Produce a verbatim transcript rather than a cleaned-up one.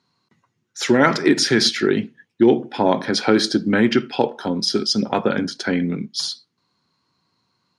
Throughout its history, York Park has hosted major pop concerts and other entertainments.